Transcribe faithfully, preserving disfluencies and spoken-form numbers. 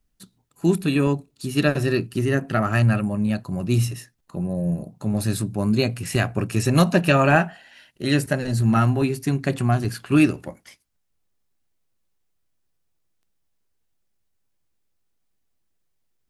Justo yo quisiera hacer, quisiera trabajar en armonía, como dices, como, como se supondría que sea, porque se nota que ahora ellos están en su mambo y yo estoy un cacho más excluido, ponte.